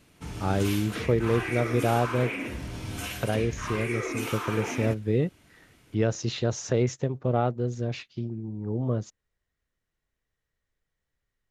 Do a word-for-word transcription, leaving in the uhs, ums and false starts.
Aí foi meio que na virada pra esse ano, assim, que eu comecei a ver. E assisti as seis temporadas, acho que em uma